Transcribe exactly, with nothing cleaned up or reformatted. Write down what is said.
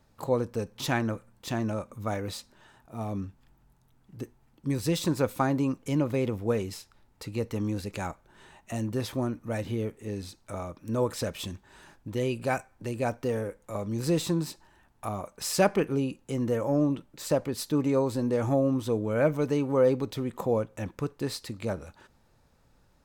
call it the China China virus. Um, the musicians are finding innovative ways to get their music out, and this one right here is uh, no exception. They got they got their uh, musicians uh, separately in their own separate studios in their homes or wherever they were able to record and put this together.